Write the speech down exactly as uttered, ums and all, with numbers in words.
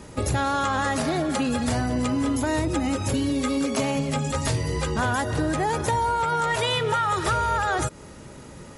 काज विलंबन कीजय आतुर